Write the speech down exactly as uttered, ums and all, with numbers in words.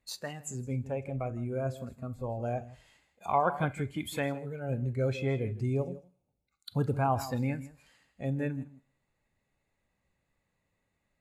stance is being taken by the U S when it comes to all that. Our country keeps saying we're going to negotiate a deal with the Palestinians, and then